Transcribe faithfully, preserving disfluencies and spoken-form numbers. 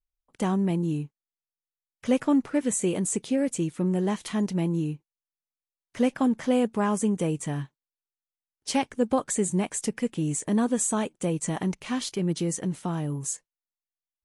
Down menu. Click on Privacy and Security from the left-hand menu. Click on Clear Browsing Data. Check the boxes next to cookies and other site data and cached images and files.